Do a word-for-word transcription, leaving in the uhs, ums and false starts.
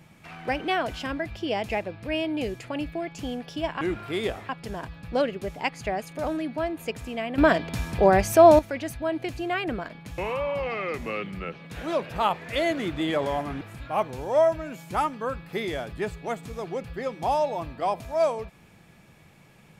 Right now at Schaumburg Kia, drive a brand new twenty fourteen Kia, new Kia Optima, loaded with extras for only one hundred sixty-nine dollars a month, or a Soul for just one hundred fifty-nine dollars a month. Norman. We'll top any deal on them. Bob Rohrman's Schaumburg Kia, just west of the Woodfield Mall on Gulf Road.